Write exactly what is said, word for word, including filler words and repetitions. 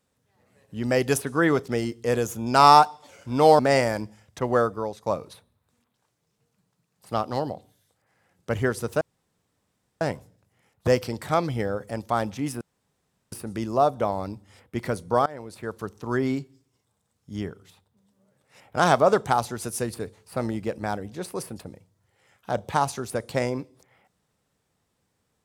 You may disagree with me. It is not normal man to wear girls' clothes. It's not normal. But here's the thing. They can come here and find Jesus and be loved on because Brian was here for three years. And I have other pastors that say, some of you get mad at me. Just listen to me. I had pastors that came